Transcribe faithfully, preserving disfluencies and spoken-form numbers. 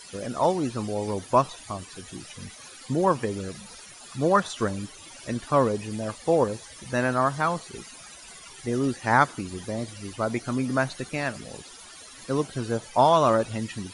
faster, and always a more robust constitution, more vigor, more strength, and courage in their forests than in our houses. They lose half these advantages by becoming domestic animals. It looks as if all our attention is